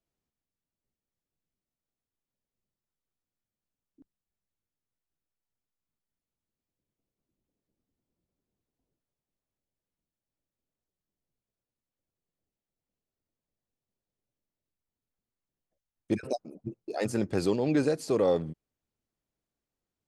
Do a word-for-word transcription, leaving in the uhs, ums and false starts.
Wird das dann die einzelne Person umgesetzt oder?